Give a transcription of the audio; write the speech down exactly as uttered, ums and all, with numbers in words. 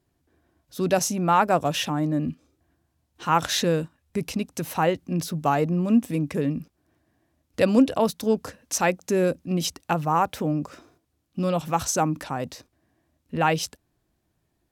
so dass sie magerer scheinen. Harsche, geknickte Falten zu beiden Mundwinkeln. Der Mundausdruck zeigte nicht Erwartung, nur noch Wachsamkeit, leicht